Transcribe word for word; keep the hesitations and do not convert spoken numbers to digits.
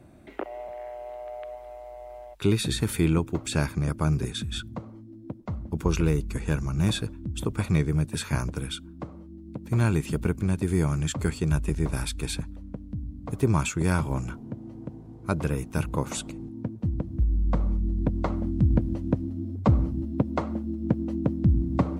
Κλείσει σε φίλο που ψάχνει απαντήσεις. Όπως λέει και ο Χέρμαν Έσσε στο παιχνίδι με τις χάντρες. Την αλήθεια πρέπει να τη βιώνεις και όχι να τη διδάσκεσαι. Ετοιμάσου για αγώνα. Αντρέι Ταρκόφσκι.